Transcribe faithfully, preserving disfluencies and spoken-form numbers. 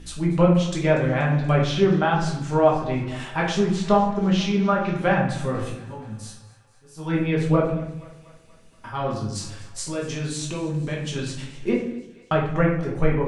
We bunched together and, by sheer mass and ferocity, actually stopped the machine-like advance for a few moments. Miscellaneous weapons, houses, sledges, stone benches. It might break the Quabo